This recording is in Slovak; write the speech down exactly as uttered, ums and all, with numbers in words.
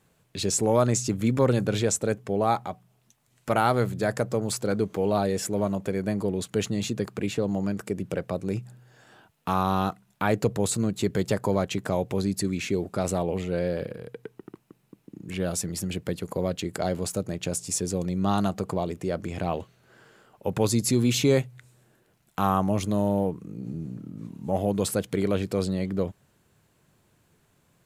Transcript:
že Slovanisti výborne držia stred pola a práve vďaka tomu stredu pola je Slovan o ten jeden gól úspešnejší, tak prišiel moment, kedy prepadli. A aj to posunutie Peťa Kovačíka o pozíciu vyššie ukázalo, že, že ja si myslím, že Peťo Kovačík aj v ostatnej časti sezóny má na to kvality, aby hral o pozíciu vyššie a možno mohol dostať príležitosť niekto